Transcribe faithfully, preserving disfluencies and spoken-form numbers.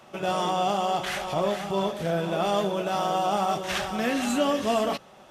حبك لولا من الزغر